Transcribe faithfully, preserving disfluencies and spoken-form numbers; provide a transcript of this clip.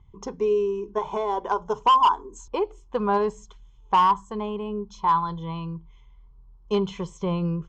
to be the head of the Fonz. It's the most fascinating, challenging, interesting